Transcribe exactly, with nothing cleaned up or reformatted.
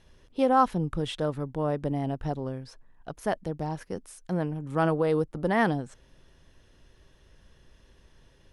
He had often pushed over boy banana peddlers, upset their baskets, and then had run away with the bananas.